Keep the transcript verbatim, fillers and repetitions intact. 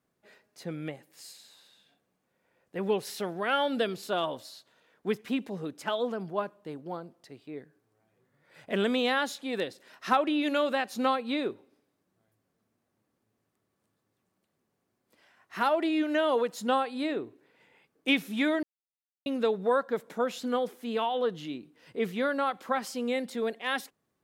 to myths. They will surround themselves with people who tell them what they want to hear. And let me ask you this. How do you know that's not you? How do you know it's not you? If you're not doing the work of personal theology, if you're not pressing into and asking